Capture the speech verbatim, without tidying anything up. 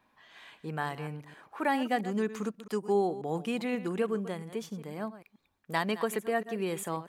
이 말은 호랑이가 눈을 부릅뜨고 먹이를 노려본다는 뜻인데요. 남의 것을 빼앗기 위해서